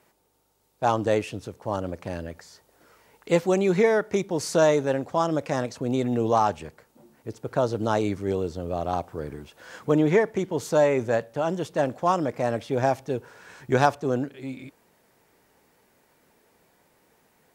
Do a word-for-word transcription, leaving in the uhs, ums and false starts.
foundations of quantum mechanics. If when you hear people say that in quantum mechanics we need a new logic, it's because of naive realism about operators. When you hear people say that to understand quantum mechanics you have to, you have to,